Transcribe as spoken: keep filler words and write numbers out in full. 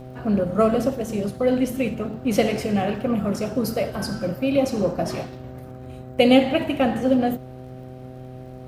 con los roles ofrecidos por el distrito y seleccionar el que mejor se ajuste a su perfil y a su vocación. Tener practicantes en una